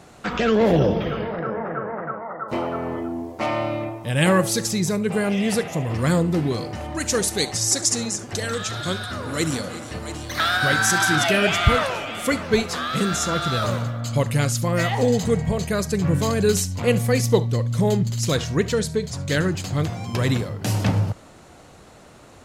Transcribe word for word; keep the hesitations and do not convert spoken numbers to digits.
Rock and roll. An hour of sixties underground music from around the world. Retrospect sixties Garage Punk Radio. Great sixties Garage Punk, Freak Beat and Psychedelic. Podcast via all good podcasting providers and facebook.com slash retrospect garage punk radio.